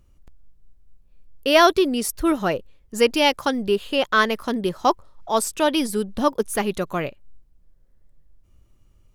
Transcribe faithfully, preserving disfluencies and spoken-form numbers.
এয়া অতি নিষ্ঠুৰ হয় যেতিয়া এখন দেশে আন এখন দেশক অস্ত্ৰ দি যুদ্ধক উৎসাহিত কৰে।